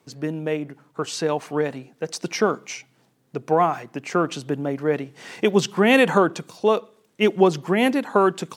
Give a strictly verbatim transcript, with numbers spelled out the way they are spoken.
has been made herself ready. That's the church. The bride, the church has been made ready. It was granted her to clo- it was granted her to